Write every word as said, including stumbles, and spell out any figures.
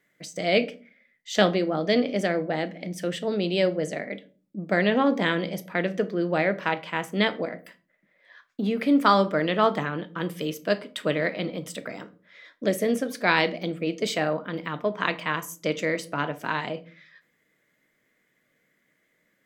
Stig, Shelby Weldon is our web and social media wizard. Burn It All Down is part of the Blue Wire Podcast Network. You can follow Burn It All Down on Facebook, Twitter, and Instagram. Listen, subscribe, and rate the show on Apple Podcasts, Stitcher, Spotify,